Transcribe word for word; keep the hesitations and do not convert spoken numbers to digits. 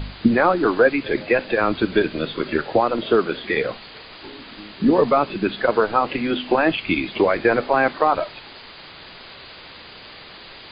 Now you're ready to get down to business with your quantum service scale. You're about to discover how to use flash keys to identify a product,